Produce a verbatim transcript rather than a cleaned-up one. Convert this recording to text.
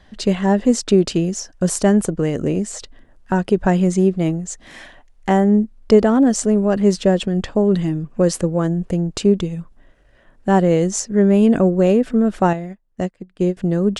to have his duties, ostensibly at least, occupy his evenings, and did honestly what his judgment told him was the one thing to do. That is, remain away from a fire that could give no